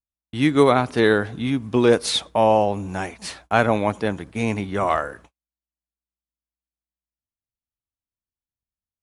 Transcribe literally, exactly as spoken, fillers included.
You go out there, you blitz all night. I don't want them to gain a yard.